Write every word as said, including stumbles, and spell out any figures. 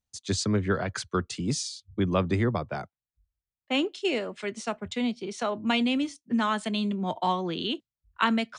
just some of your expertise. We'd love to hear about that. Thank you for this opportunity. So my name is Nazanin Moali. I'm a